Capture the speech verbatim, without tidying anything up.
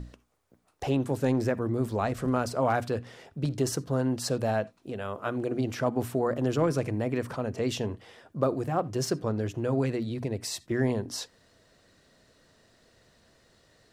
painful things that remove life from us. Oh, I have to be disciplined so that, you know, I'm going to be in trouble for it. And there's always like a negative connotation. But without discipline, there's no way that you can experience